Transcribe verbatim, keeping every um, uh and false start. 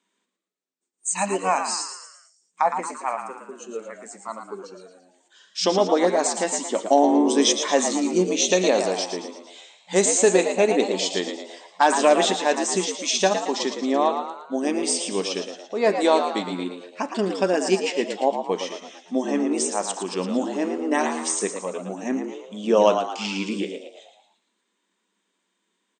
سلیقه است. هر کسی خاطر خودش داره، هر کسی فن خودش داره. شما باید از کسی که آموزش پذیری بیشتری ازش داری، حس بهتری بهش داری، از روش تدریسش بیشتر خوشت میاد، مهم نیست کی باشه، باید یاد بگیری. حتی میخواد از یک کتاب باشه، مهم نیست از کجا، مهم نفس کاره، مهم یادگیریه.